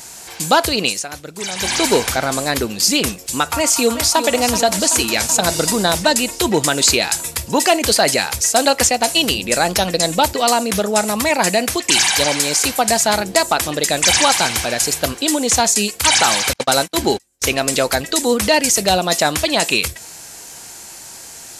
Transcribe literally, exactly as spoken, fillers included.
Batu ini sangat berguna untuk tubuh karena mengandung zinc, magnesium, sampai dengan zat besi yang sangat berguna bagi tubuh manusia. Bukan itu saja, sandal kesehatan ini dirancang dengan batu alami berwarna merah dan putih yang mempunyai sifat dasar dapat memberikan kekuatan pada sistem imunisasi atau kekebalan tubuh, sehingga menjauhkan tubuh dari segala macam penyakit.